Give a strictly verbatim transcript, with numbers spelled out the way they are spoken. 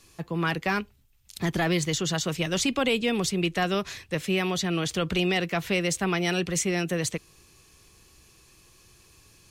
la comarca a través de sus asociados. Y por ello hemos invitado, decíamos, a nuestro primer café de esta mañana el presidente de este